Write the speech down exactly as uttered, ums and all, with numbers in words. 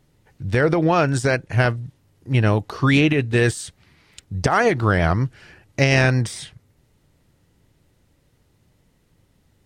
they're the ones that have, you know, created this diagram, and